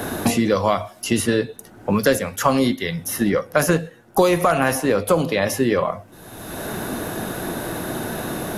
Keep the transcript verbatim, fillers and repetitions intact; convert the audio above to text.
西的话，其实我们在讲创意点是有，但是规范还是有，重点还是有啊。